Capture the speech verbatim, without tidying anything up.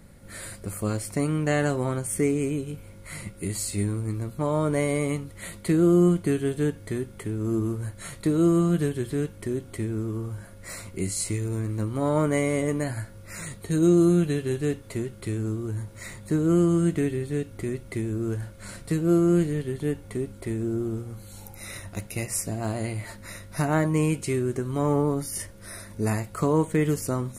The first thing that I wanna see is you in the morning. Do do do do do do do do do do do do. It's you in the morning. Do do do do do do do do do do do do do do do do do. I guess I I need you the most, like COVID or some